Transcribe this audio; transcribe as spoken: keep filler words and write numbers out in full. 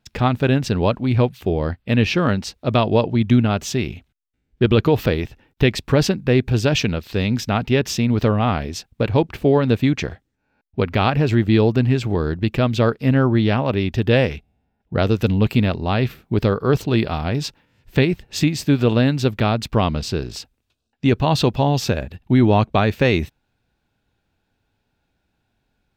confidence in what we hope for, and assurance about what we do not see. Biblical faith takes present-day possession of things not yet seen with our eyes, but hoped for in the future. What God has revealed in His Word becomes our inner reality today. Rather than looking at life with our earthly eyes, faith sees through the lens of God's promises. The Apostle Paul said, "We walk by faith,